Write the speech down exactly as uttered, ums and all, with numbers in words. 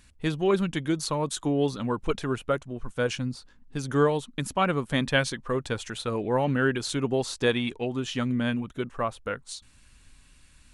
His boys went to good solid schools and were put to respectable professions. His girls, in spite of a fantastic protest or so, were all married to suitable, steady, oldish young men with good prospects.